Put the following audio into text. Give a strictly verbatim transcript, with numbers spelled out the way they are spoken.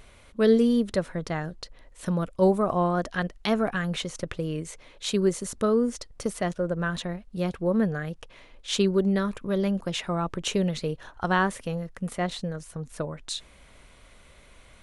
Relieved of her doubt, somewhat overawed and ever anxious to please, she was disposed to settle the matter, yet womanlike, she would not relinquish her opportunity of asking a concession of some sort.